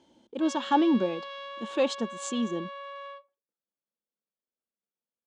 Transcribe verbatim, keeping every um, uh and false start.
It was a hummingbird, the first of the season.